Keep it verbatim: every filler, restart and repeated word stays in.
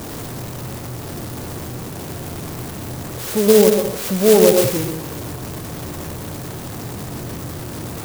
Флот, сволочи.